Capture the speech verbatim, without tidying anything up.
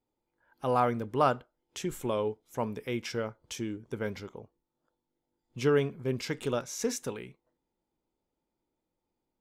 allowing the blood to flow from the atria to the ventricle. During ventricular systole,